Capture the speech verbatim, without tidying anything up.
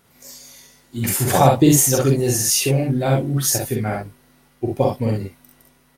Il faut frapper ces organisations là où ça fait mal, au porte-monnaie.